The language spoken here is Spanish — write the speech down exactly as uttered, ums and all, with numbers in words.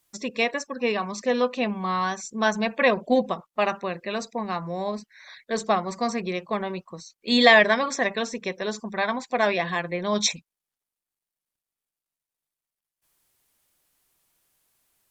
tiquetes porque digamos que es lo que más, más me preocupa para poder que los pongamos, los podamos conseguir económicos. Y la verdad me gustaría que los tiquetes los compráramos para viajar de noche.